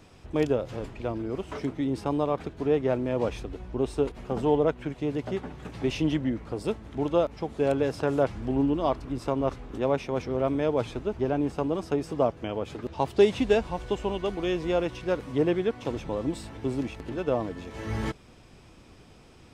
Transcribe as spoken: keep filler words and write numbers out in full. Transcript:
da planlıyoruz. Çünkü insanlar artık buraya gelmeye başladı. Burası kazı olarak Türkiye'deki beşinci büyük kazı. Burada çok değerli eserler bulunduğunu artık insanlar yavaş yavaş öğrenmeye başladı. Gelen insanların sayısı da artmaya başladı. Hafta içi de hafta sonu da buraya ziyaretçiler gelebilir. Çalışmalarımız hızlı bir şekilde devam edecek.